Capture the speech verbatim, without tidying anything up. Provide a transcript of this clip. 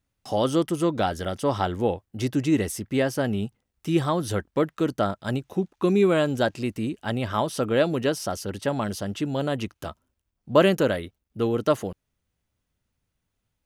हो जो तुजो गाजराचो हालवो, जी तुजी रॅसिपी आसा न्ही, ती हांव झटपट करतां आनी खूब कमी वेळान जातली ती आनी हांव सगळ्या म्हज्या सासरच्या माणसांचीं मनां जिखतां. बरें तर आई, दवरतां फोन.